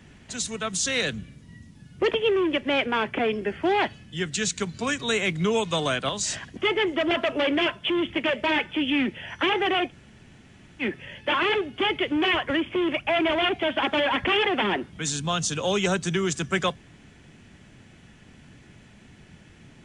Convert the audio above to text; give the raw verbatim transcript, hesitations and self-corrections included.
Just what I'm saying. What do you mean you've met my kind before? You've just completely ignored the letters. Didn't deliberately not choose to get back to you. I read you that I did not receive any letters about a caravan. Missus Manson, all you had to do was to pick up